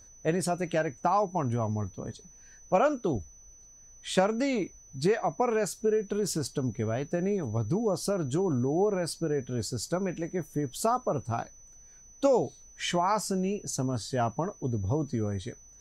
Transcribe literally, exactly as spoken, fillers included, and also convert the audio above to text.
એની સાથે ક્યારેક તાવ પણ જોવા મળતો હોય છે. પરંતુ શરદી જે અપર રેસ્પિરેટરી સિસ્ટમ કહેવાય તેની વધુ અસર જો લોઅર રેસ્પિરેટરી સિસ્ટમ એટલે કે ફેફસા પર થાય તો શ્વાસની સમસ્યા પણ ઉદ્ભવતી હોય છે.